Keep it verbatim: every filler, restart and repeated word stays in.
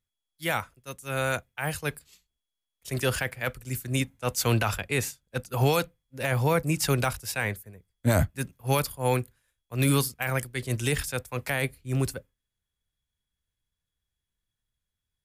Ja, dat uh, eigenlijk, klinkt heel gek, heb ik liever niet dat zo'n dag er is. Het hoort, er hoort niet zo'n dag te zijn, vind ik. Ja. Dit hoort gewoon, want nu wil het eigenlijk een beetje in het licht zetten van kijk, hier moeten we